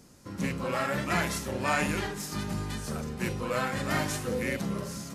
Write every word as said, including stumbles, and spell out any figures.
People are nice to lions, some people are nice to hippos.